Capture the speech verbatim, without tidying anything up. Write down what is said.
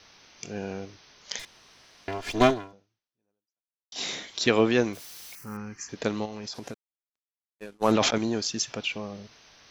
Euh, et au final, euh, qui reviennent. Euh, c'est tellement, ils sont tellement loin de leur famille aussi, c'est pas toujours. Euh,